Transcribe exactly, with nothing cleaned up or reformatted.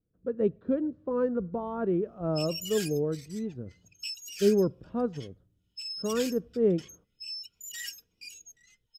but they couldn't find the body of the Lord Jesus. They were puzzled, trying to think,